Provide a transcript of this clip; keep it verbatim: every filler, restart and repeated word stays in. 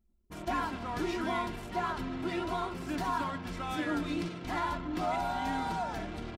Stop, we won't stop, we won't stop till we have more.